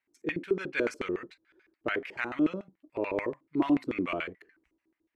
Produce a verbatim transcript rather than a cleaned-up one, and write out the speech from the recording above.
into the desert by camel or mountain bike.